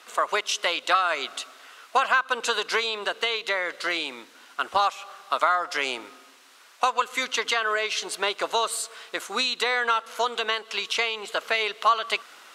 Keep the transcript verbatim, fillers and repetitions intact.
for which they died? What happened to the dream that they dared dream? And what of our dream? What will future generations make of us if we dare not fundamentally change the failed politics